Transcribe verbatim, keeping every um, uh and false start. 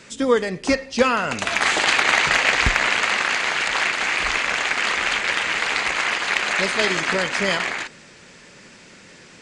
Stewart and Kit Johns. This lady's the current champ.